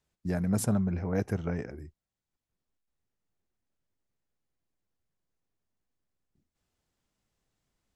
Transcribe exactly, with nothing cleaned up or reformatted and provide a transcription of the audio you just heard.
يعني مثلا من الهوايات الرايقة دي.